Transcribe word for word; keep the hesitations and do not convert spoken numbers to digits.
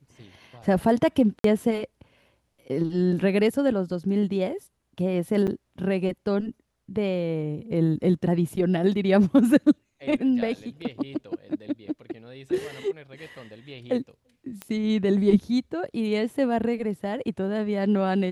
Sí, O sea, falta que empiece el regreso de los dos mil diez, que es el reggaetón de el, el tradicional, diríamos, El, en ya, el México. viejito, el del viejo, porque uno dice, van a poner reggaetón del El- viejito. sí, del viejito, y ese va a regresar y todavía no han